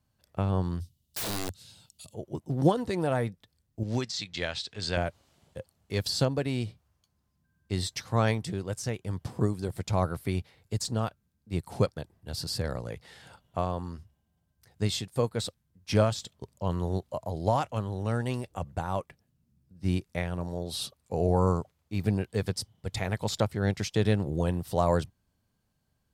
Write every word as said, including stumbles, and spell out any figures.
Um, one thing that I would suggest is that if somebody is trying to, let's say, improve their photography, it's not the equipment necessarily. Um, they should focus just on a lot on learning about the animals, or even if it's botanical stuff you're interested in, when flowers